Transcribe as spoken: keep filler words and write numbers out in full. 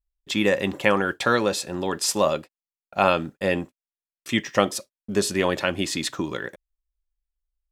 Vegeta encounter Turles and Lord Slug. Um, and Future Trunks, this is the only time he sees Cooler.